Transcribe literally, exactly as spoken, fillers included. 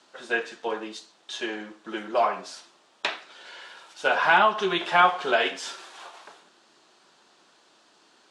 represented by these two blue lines. So how do we calculate